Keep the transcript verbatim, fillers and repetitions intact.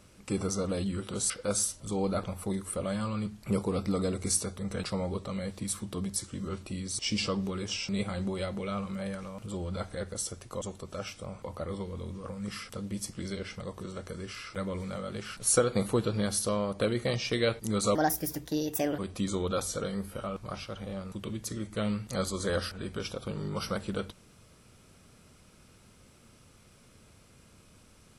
kétezer gyűlt össze. Ezt Zoldáknak fogjuk felajánlani. Gyakorlatilag előkészítettünk egy csomagot, amely tíz futóbicikliből, tíz sisakból és néhány bolyából áll, amellyel a Zoldák elkezdhetik az oktatást a, akár az óvodaudvaron is, tehát biciklizés meg a közlekedésre való nevelés. Szeretnénk folytatni ezt a tevékenységet. Igazából azt tűztük ki célul, hogy tíz óvodát szereljünk fel Vásárhelyen futóbiciklikkel. Ez az első lépés, tehát hogy most meghirdet